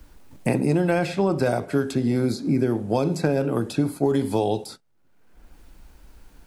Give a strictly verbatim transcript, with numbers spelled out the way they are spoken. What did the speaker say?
an international adapter to use either one ten or two forty volt,